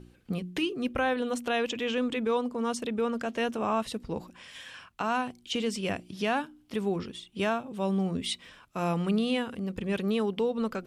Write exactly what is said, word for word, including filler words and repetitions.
Не ты неправильно настраиваешь режим ребенка, у нас ребенок от этого, а все плохо. А через я. Я тревожусь, я волнуюсь. Мне, например, неудобно, когда